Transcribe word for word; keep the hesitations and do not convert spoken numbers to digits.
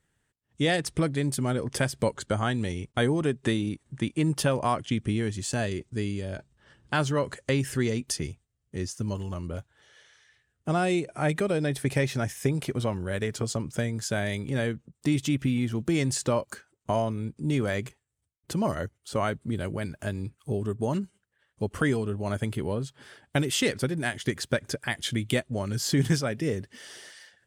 Yeah, it's plugged into my little test box behind me. I ordered the the Intel Arc G P U, as you say. The uh, ASRock A three eighty is the model number. And I, I got a notification, I think it was on Reddit or something, saying, you know, these G P Us will be in stock on Newegg tomorrow. So I, you know, went and ordered one, or pre-ordered one, I think it was, and it shipped. I didn't actually expect to actually get one as soon as I did.